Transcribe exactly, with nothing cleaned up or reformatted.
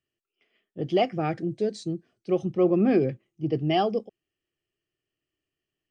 It lek waard ûntutsen troch in programmeur dy't it meldde.